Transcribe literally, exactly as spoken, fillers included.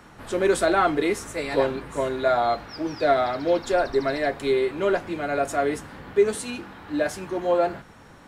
Someros alambres, sí, alambres. Con, con la punta mocha, de manera que no lastiman a las aves, pero sí las incomodan